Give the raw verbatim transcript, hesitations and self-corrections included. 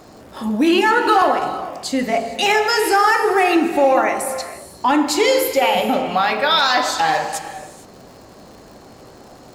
We are going to the Amazon rainforest on Tuesday. Oh my gosh. At